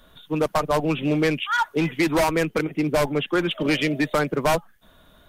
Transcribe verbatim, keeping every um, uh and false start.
segunda parte, alguns momentos individualmente permitimos algumas coisas, corrigimos isso ao intervalo.